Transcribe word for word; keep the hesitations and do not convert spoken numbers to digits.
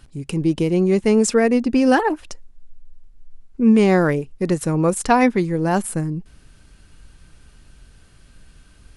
You can be getting your things ready to be left. Mary, it is almost time for your lesson.